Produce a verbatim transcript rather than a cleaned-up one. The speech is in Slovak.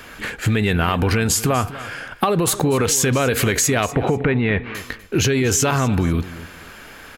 v mene náboženstva, alebo skôr sebareflexia a pochopenie, že je zahambujú